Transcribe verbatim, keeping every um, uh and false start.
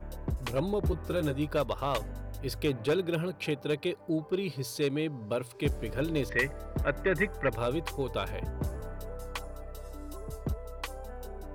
ब्रह्मपुत्र नदी का बहाव इसके जल ग्रहण क्षेत्र के ऊपरी हिस्से में बर्फ के पिघलने से अत्यधिक प्रभावित होता है।